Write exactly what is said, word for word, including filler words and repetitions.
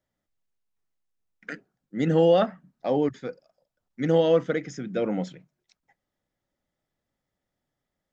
مين هو اول ف... مين هو اول فريق كسب الدوري المصري؟